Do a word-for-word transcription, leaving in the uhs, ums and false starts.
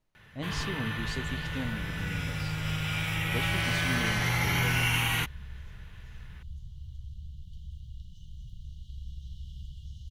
Ansiwen d usa tikti n Bninas, d acu i d-issunuɣ waya?